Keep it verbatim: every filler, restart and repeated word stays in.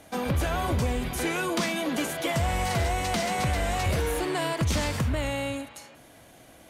Don't wait to win this game. It's another checkmate.